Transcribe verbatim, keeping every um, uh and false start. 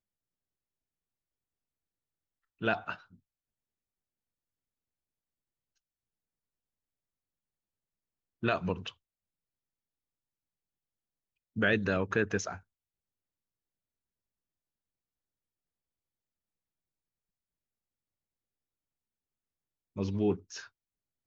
لا. لا برضو. بعد او كده تسعة. مظبوط.